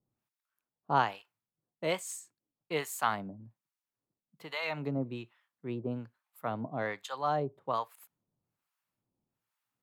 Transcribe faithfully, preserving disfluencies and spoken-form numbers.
Hi, this is Simon. Today I'm going to be reading from our July twelfth